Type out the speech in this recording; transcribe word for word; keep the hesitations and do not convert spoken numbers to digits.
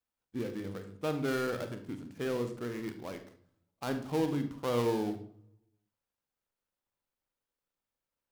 the idea of Raising Thunder. I think Tooth and Tail is great. Like, I'm totally pro